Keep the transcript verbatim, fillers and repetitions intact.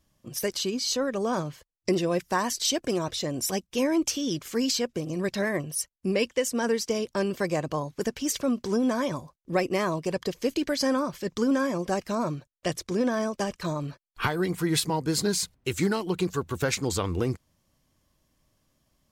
that she's sure to love. Enjoy fast shipping options like guaranteed free shipping and returns. Make this Mother's Day unforgettable with a piece from Blue Nile. Right now, get up to fifty percent off at Blue Nile dot com. That's Blue Nile dot com. Hiring for your small business? If you're not looking for professionals on LinkedIn,